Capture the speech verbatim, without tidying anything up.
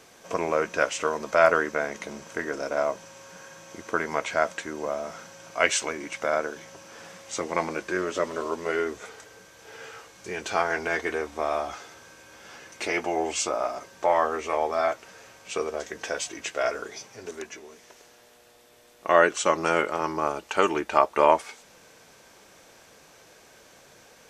put a load tester on the battery bank and figure that out. You pretty much have to uh, isolate each battery. So what I'm going to do is I'm going to remove the entire negative uh, cables, uh, bars, all that, so that I can test each battery individually. Alright, so I'm, now, I'm uh, totally topped off.